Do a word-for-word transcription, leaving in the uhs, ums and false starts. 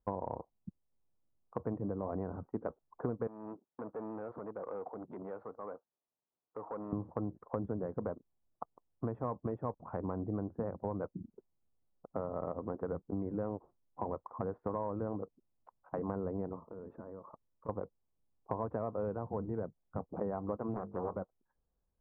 ก็ก็เป็นเทนเดอร์ลอยเนี่ยนะครับที่แบบคือมันเป็นมันเป็นเนื้อส่วนที่แบบเออคนกินเยอะสุดก็แบบเออคนคนคนส่วนใหญ่ก็แบบไม่ชอบไม่ชอบไขมันที่มันแทรกเพราะว่าแบบเออมันจะแบบมีเรื่องของแบบคอเลสเตอรอลเรื่องแบบไขมันอะไรเงี้ยเนาะเออใช่ก็ครับก็แบบพอเข้าใจว่าเออถ้าคนที่แบบกับพยายามลดน้ำหนักหรือว่าแบบ